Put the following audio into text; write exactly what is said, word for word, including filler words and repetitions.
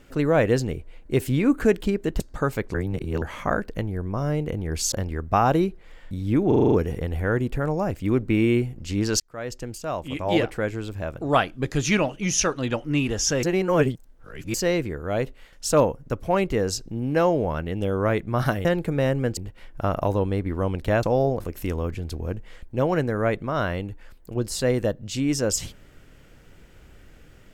right, isn't he? If you could keep the t- perfectly in your heart and your mind and your and your body, you would inherit eternal life. You would be Jesus Christ himself with all yeah. the treasures of heaven. Right, because you don't. You certainly don't need a savior. Savior, right? So the point is, no one in their right mind, Ten Commandments, uh, although maybe Roman Catholic theologians would, no one in their right mind would say that Jesus